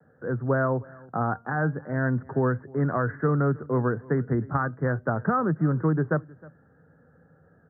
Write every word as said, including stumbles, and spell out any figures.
as well uh, as Aaron's course in our show notes over at stay paid podcast dot com. If you enjoyed this episode,